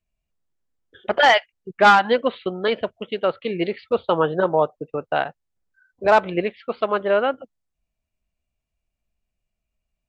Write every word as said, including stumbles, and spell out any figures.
पता है, गाने को सुनना ही सब कुछ नहीं था, उसकी लिरिक्स को समझना बहुत कुछ होता है। अगर आप लिरिक्स को समझ रहे हो ना तो